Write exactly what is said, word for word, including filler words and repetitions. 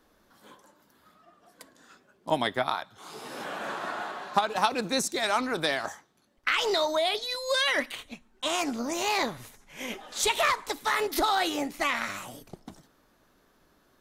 Oh, my God. How did, how did this get under there? I know where you work and live. Check out the fun toy inside.